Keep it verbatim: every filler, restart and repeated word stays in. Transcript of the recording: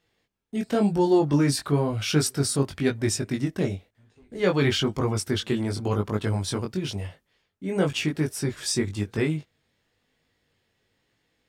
І там було близько шістсот п'ятдесят дітей. Я вирішив провести шкільні збори протягом всього тижня і навчити цих всіх дітей